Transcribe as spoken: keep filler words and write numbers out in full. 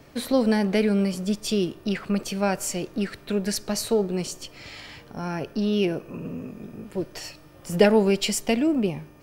Безусловно, одаренность детей, их мотивация, их трудоспособность и вот здоровое честолюбие